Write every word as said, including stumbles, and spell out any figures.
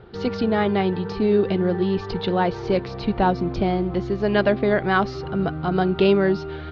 sixty-nine ninety-two and released July sixth two thousand ten. This is another favorite mouse um, among gamers.